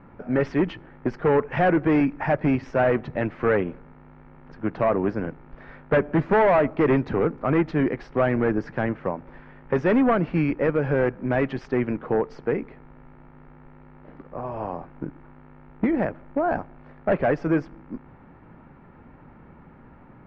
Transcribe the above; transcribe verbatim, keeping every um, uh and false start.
message is called How to Be Happy, Saved and Free. It's a good title, isn't it? But before I get into it, I need to explain where this came from. Has anyone here ever heard Major Stephen Court speak? Oh, you have? Wow. Okay, so there's